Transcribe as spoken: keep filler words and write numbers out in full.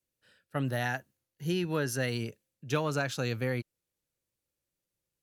from that. He was a Joel was actually a very